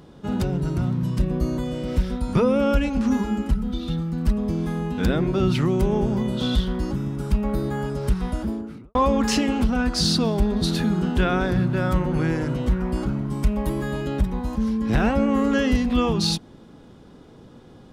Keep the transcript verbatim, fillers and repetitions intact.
Burning pools, embers rose, floating like souls to die down wind, and they glow.